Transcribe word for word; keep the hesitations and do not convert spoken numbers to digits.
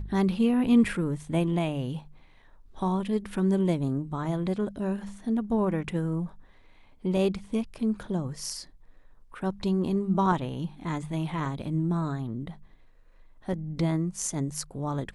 and here in truth they lay, parted from the living by a little earth and a board or two, laid thick and close, corrupting in body as they had in mind, a dense and squalid